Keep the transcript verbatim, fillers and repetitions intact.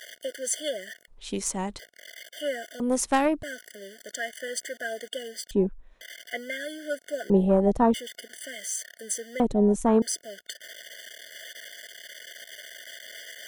It was here, she said, here on this very balcony that I first rebelled against you, and now you have brought me here that I should confess and submit on the same spot.